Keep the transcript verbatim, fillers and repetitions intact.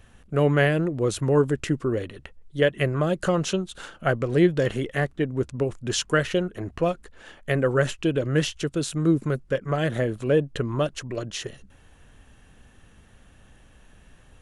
No man was more vituperated, yet in my conscience I believe that he acted with both discretion and pluck, and arrested a mischievous movement that might have led to much bloodshed.